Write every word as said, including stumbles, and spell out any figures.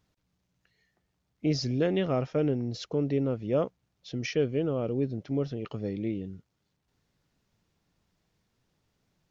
Izelllan iɣerfanen n Skandinavya ttemcabin ɣer wid n Tmurt n Yiqbayliyen.